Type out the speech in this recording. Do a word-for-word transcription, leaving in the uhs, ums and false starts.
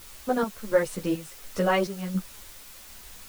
Mono perversities, delighting in